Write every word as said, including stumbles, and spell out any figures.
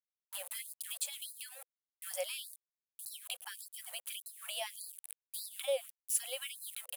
எவ்வளவு துணிச்சல் முதலில் தீயுடைப்பாகி கதவை திறக்க முடியாது என்று சொல்லிவிட வேண்டும்